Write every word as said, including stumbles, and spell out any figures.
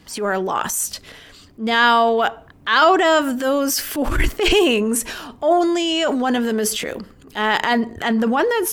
So you are lost. Now, out of those four things, only one of them is true. Uh, and, and the one that's